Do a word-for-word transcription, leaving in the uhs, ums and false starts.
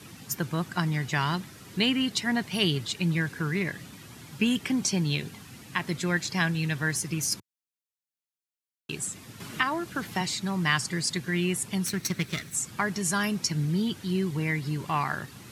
Is the book on your job? Maybe turn a page in your career. Be continued at the Georgetown University School. Our professional master's degrees and certificates are designed to meet you where you are.